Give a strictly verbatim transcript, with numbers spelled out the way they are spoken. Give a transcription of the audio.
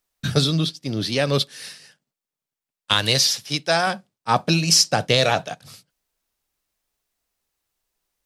Ζουν τους στην ουσία ως αναίσθητα, απλίστα τέρατα.